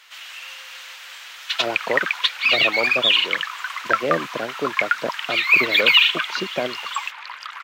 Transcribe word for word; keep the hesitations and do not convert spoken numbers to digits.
A la cort de Ramon Berenguer degué entrar en contacte amb trobadors occitans.